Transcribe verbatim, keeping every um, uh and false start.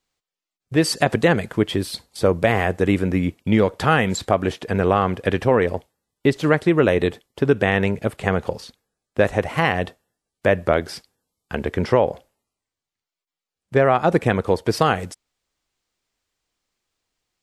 This epidemic, which is so bad that even the New York Times published an alarmed editorial, is directly related to the banning of chemicals that had had bedbugs under control. There are other chemicals besides